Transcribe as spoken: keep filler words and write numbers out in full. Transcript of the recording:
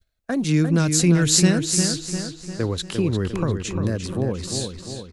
And you've and not you've seen not her since? There was keen reproach in Ned's voice.